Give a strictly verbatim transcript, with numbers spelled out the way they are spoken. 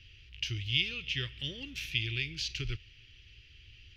to yield your own feelings to the